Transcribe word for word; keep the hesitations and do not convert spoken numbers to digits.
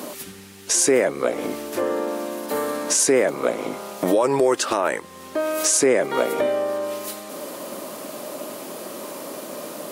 seven, seven. One more time. Seven.